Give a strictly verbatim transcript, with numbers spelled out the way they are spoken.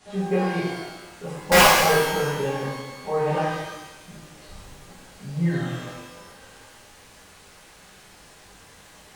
to get the full part person for the next year.